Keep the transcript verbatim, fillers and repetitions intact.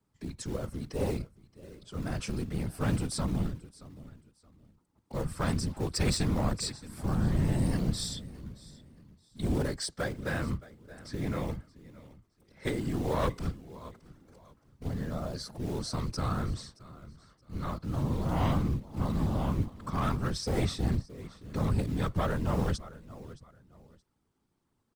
be to every day. So naturally being friends with someone, or friends in quotation marks, friends, you would expect them to, you know, hit you up when you're not at school sometimes. Not no long, no long conversation. Don't hit me up out of nowhere.